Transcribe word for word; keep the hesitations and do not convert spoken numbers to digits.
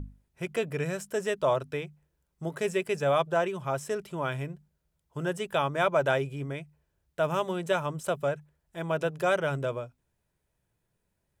हिक गृहस्थ जे तौर ते मूंखे जेके जवाबदारियूं हासिल थियूं आहिनि, हुन जी कामयाब अदाइगी में तव्हां मुंहिंजा हमसफ़र ऐं मददगार रहंदव।